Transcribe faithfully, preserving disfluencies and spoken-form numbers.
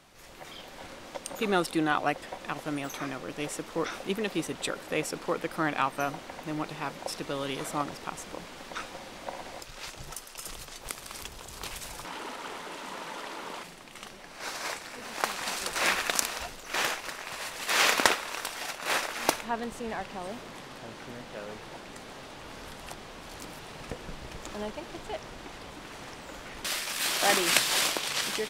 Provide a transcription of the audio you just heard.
Females do not like alpha male turnover. They support, even if he's a jerk, they support the current alpha. They want to have stability as long as possible. Haven't seen R. Kelly. Haven't seen R. Kelly. And I think that's it. Buddy, it's your